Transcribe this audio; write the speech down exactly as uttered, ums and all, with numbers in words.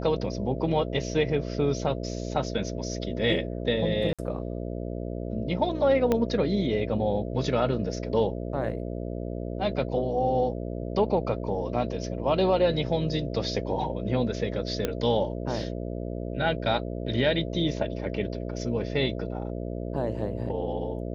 かぶってます。僕も エスエフ サ, サスペンスも好きで、で、本当ですか？日本の映画ももちろんいい映画ももちろんあるんですけど、はい、なんかこうどこかこうなんていうんですかね、我々は日本人としてこう日本で生活してると、はい、なんかリアリティさに欠けるというか、すごいフェイクな、はいはいはい、こう